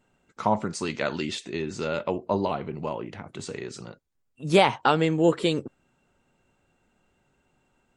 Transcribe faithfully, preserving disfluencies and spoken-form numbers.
Conference League at least is uh, alive and well, you'd have to say, isn't it? Yeah, I mean, walking